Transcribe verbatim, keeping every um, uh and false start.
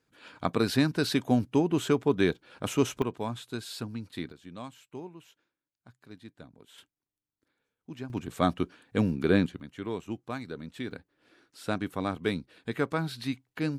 Apresenta-se com todo o seu poder. As suas propostas são mentiras e nós, tolos, acreditamos. O diabo, de fato, é um grande mentiroso, o pai da mentira. Sabe falar bem, é capaz de cantar